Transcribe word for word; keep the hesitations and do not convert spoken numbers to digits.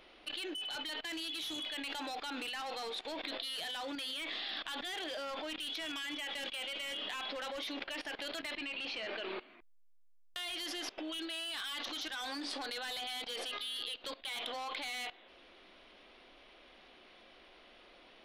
लेकिन अब लगता नहीं है कि शूट करने का मौका मिला होगा उसको, क्योंकि अलाउ नहीं है। अगर आ, कोई टीचर मान जाते हैं और कह देते हैं आप थोड़ा बहुत शूट कर सकते हो तो डेफिनेटली शेयर करूँगी। जैसे स्कूल में आज कुछ राउंड्स होने वाले हैं, जैसे कि एक तो कैटवॉक है,